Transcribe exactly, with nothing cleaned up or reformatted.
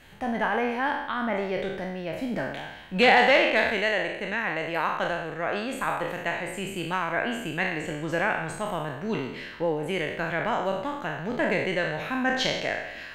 اعتمد عليها عملية التنمية في الدولة. جاء ذلك خلال الاجتماع الذي عقده الرئيس عبد الفتاح السيسي مع رئيس مجلس الوزراء مصطفى مدبولي ووزير الكهرباء والطاقة المتجددة محمد شاكر.